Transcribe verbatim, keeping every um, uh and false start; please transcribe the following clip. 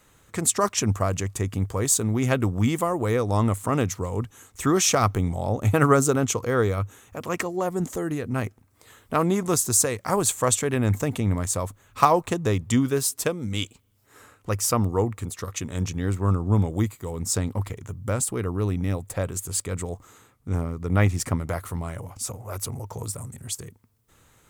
construction project taking place, and we had to weave our way along a frontage road through a shopping mall and a residential area at like eleven thirty at night. Now, needless to say, I was frustrated and thinking to myself, how could they do this to me? Like some road construction engineers were in a room a week ago and saying, okay, the best way to really nail Ted is to schedule uh, the night he's coming back from Iowa. So that's when we'll close down the interstate.